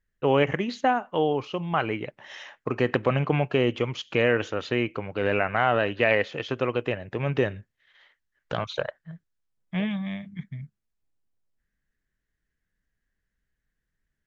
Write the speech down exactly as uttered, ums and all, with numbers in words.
O es risa o son malillas. Porque te ponen como que jump scares así, como que de la nada y ya eso, eso es todo lo que tienen, ¿tú me entiendes? Entonces, ujú, ujú.